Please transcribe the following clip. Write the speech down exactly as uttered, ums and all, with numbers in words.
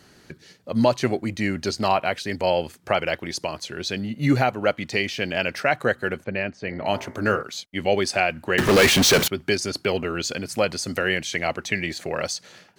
Much of what we do does not actually involve private equity sponsors. And you have a reputation and a track record of financing entrepreneurs. You've always had great relationships with business builders, and it's led to some very interesting opportunities for us.